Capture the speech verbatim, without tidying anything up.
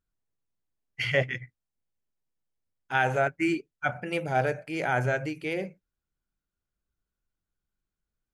आजादी, अपनी भारत की आजादी के